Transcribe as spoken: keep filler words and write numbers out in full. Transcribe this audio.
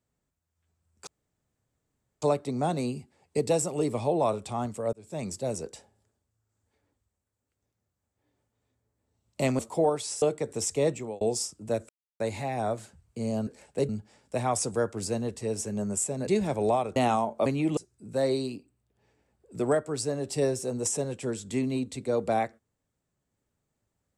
collecting money, it doesn't leave a whole lot of time for other things, does it? And of course, look at the schedules that they have in the House of Representatives and in the Senate. They do have a lot of now. When you look, they, the representatives and the senators do need to go back